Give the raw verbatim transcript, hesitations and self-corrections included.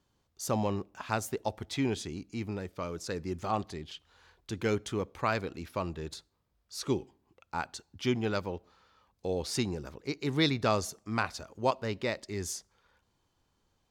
someone has the opportunity, even if I would say the advantage, to go to a privately funded school at junior level or senior level. It, it really does matter. What they get is